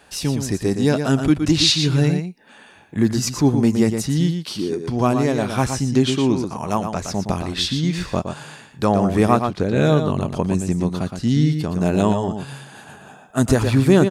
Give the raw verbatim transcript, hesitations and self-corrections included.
c'est-à-dire un peu déchirer le discours médiatique pour aller à la racine des choses. Alors là, en passant par les chiffres, dans, on le verra tout à l'heure, dans la promesse démocratique, en allant interviewer un